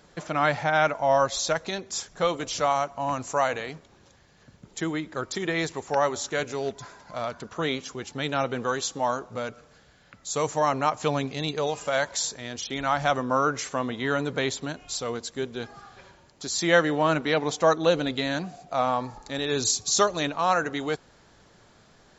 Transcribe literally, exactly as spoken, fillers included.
wife and I had our second COVID shot on Friday, two week or two days before I was scheduled uh, to preach, which may not have been very smart, but so far I'm not feeling any ill effects, and she and I have emerged from a year in the basement, so it's good to to see everyone and be able to start living again. Um, and it is certainly an honor to be with